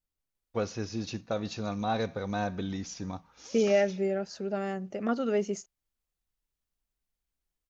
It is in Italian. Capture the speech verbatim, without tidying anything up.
Qualsiasi città vicino al mare per me è bellissima. Sì, è vero, assolutamente. Ma tu dove sei stato?